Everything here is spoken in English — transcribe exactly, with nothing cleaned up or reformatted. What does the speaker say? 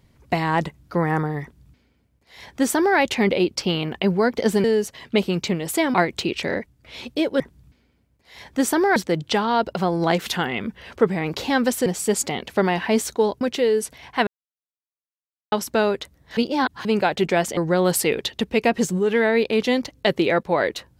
Bad grammar. The summer I turned eighteen, I worked as an making tuna salmon art teacher. It was the summer was the job of a lifetime, preparing canvas and assistant for my high school, which is having a houseboat, having got to dress in a gorilla suit to pick up his literary agent at the airport.